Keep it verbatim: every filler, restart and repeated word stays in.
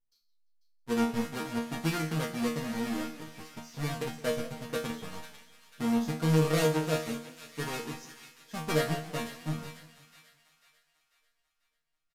Pero lo, lo, lo que tiene es una pelota muy bien, porque es que siempre está esa típica persona que no sé cómo rayos hace, pero es súper ágil para el fútbol.